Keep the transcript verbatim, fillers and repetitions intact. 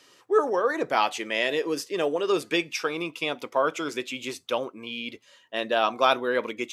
We were worried about you, man. It was, you know, one of those big training camp departures that you just don't need. And uh, I'm glad we were able to get you